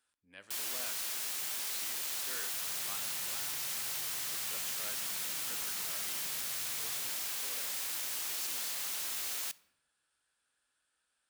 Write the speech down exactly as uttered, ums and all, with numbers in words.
Nevertheless, she was disturbed by violent blasts, with ducks rising from the river Tarim, close to the soil, they ceased.